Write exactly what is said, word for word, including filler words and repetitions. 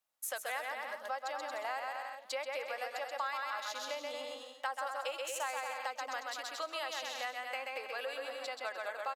सगळ्यात महत्वाचें म्हळ्यार जे टेबलाचे पांय आशिल्ले न्ही ताचो एक सायड ताची मातशी कमी आशिल्ल्यान तें टेबलूय मातशें गडगडपाक